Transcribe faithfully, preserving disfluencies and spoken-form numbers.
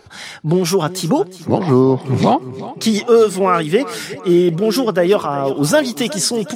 Bonjour à Thibaut. Bonjour. Qui, eux, vont arriver. Et bonjour d'ailleurs à, aux invités qui sont